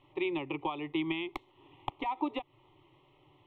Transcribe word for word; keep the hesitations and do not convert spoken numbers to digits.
बेहतरीन अटर क्वालिटी में क्या कुछ